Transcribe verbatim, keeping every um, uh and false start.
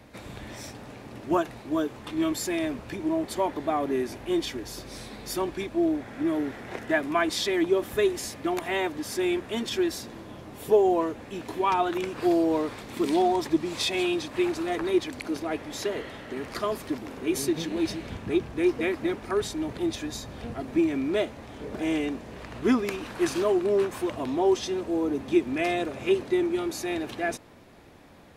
What, what, you know what I'm saying, people don't talk about is interest. Some people, you know, that might share your face don't have the same interest for equality or for laws to be changed and things of that nature, because like you said, they're comfortable. They situation, they, they, their, their personal interests are being met. And really, there's no room for emotion or to get mad or hate them, you know what I'm saying, if that's